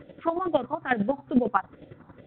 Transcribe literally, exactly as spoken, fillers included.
ক্রমাগত তার বক্তব্য পাচ্ছে।